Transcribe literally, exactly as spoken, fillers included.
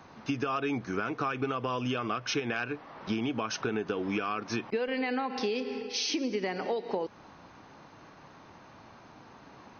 İktidarın güven kaybına bağlayan Akşener yeni başkanı da uyardı. Görünen o ki şimdiden o kol